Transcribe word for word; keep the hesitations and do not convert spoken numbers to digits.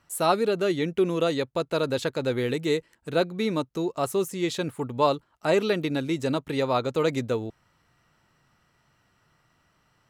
ಸಾವಿರದ ಎಂಟುನೂರ ಎಪ್ಪತ್ತರ ದಶಕದ ವೇಳೆಗೆ, ರಗ್ಬಿ ಮತ್ತು ಅಸೋಸಿಯೇಷನ್ ಫುಟ್ಬಾಲ್ ಐರ್ಲೆಂಡಿನಲ್ಲಿ ಜನಪ್ರಿಯವಾಗತೊಡಗಿದ್ದವು.